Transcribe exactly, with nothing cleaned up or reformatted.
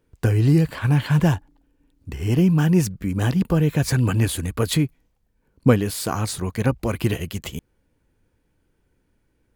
तैलीय खाना खाँदा धेरै मानिस बिमारी परेका छन् भन्ने सुनेपछि मैले सास रोकेर पर्खिरहेकी थिएँ।